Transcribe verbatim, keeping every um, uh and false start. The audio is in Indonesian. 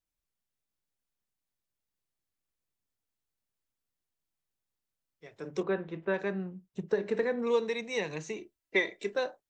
Ya tentu kan kita kan kita kita kan duluan dari dia nggak sih? Kayak kita